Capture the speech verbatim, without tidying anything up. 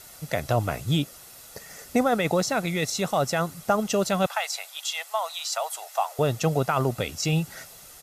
感到满意。另外，美国下个月七号将当周将会派遣一支贸易小组访问中国大陆北京，